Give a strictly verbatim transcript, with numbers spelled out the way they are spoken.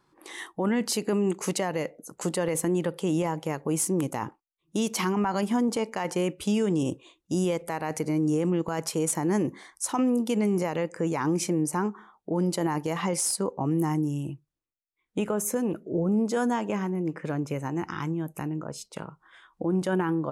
오늘 지금 구절에, 구절에서는 이렇게 이야기하고 있습니다. 이 장막은 현재까지의 비유니 이에 따라 드리는 예물과 제사는 섬기는 자를 그 양심상 온전하게 할 수 없나니. 이것은 온전하게 하는 그런 제사는 아니었다는 것이죠. 온전한 것,